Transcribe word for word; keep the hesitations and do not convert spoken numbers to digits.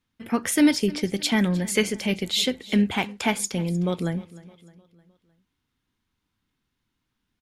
The proximity to the channel necessitated ship impact testing and modeling.